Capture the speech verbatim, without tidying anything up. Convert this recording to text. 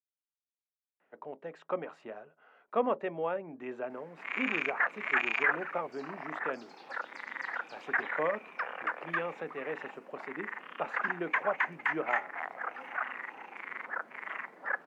Un contexte commercial, comme en témoignent des annonces et des articles de journaux parvenus jusqu'à nous. À cette époque, le client s'intéresse à ce procédé parce qu'il le croit plus durable.